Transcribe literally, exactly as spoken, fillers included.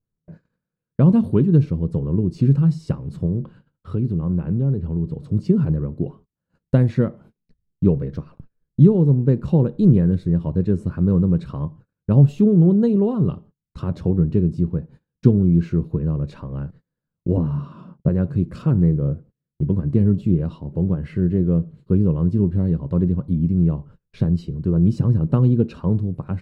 然后他回去的时候走的路，其实他想从河伊祖良南边那条路走，从青海那边过，但是又被抓了，又这么被扣了一年的时间。好在这次还没有那么长。然后匈奴内乱了，他瞅准这个机会，终于是回到了长安。哇，大家可以看那个，你甭管电视剧也好，甭管是这个河西走廊的纪录片也好，到这地方一定要煽情，对吧？你想想，当一个长途跋